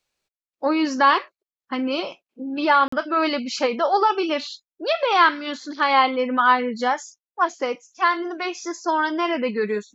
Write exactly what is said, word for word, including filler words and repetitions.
O yüzden hani bir anda böyle bir şey de olabilir. Niye beğenmiyorsun hayallerimi ayrıca? Basit. Kendini beş yıl sonra nerede görüyorsun?